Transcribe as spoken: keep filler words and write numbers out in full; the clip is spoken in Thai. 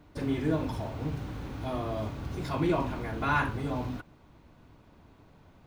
จะมีเรื่องของเอ่อที่เขาไม่ยอมทำงานบ้านไม่ยอม